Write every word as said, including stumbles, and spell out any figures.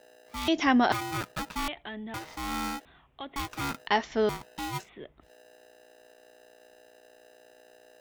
他们 N F